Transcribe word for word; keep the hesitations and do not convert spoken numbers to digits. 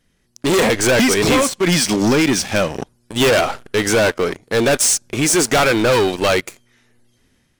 Yeah, exactly. He's and close, he's, but he's late as hell. Yeah, exactly. And that's he's just got to know, like,